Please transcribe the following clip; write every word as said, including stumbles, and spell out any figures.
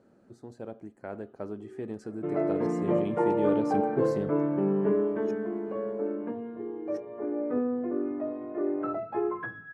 A redução será aplicada caso a diferença detectada seja inferior a cinco por cento.